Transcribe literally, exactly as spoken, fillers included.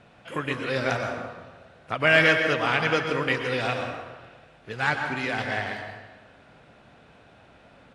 திரைகாலம், தமிழகத்து வாணிபத்தினுடைய திரைகாலம் வினாக்குறியாக